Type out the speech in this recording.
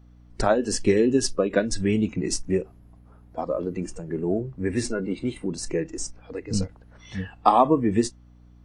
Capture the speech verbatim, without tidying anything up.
Teil des Geldes bei ganz wenigen ist. Wir, da hat er allerdings dann gelogen. Wir wissen natürlich nicht, wo das Geld ist, hat er gesagt. Mhm. Aber wir wissen,